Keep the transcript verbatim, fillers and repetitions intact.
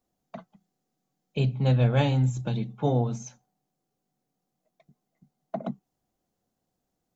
It never rains but it pours.